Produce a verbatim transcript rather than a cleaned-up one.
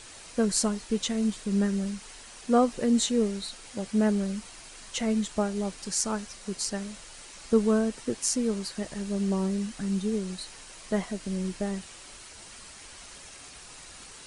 though sight be changed from memory, love ensures what memory, changed by love to sight, would say, the word that seals for ever mine and yours their heavenly bed.